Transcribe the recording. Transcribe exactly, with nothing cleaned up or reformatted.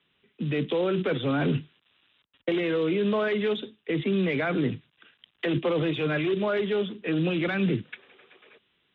de todo el personal. El heroísmo de ellos es innegable. El profesionalismo de ellos es muy grande.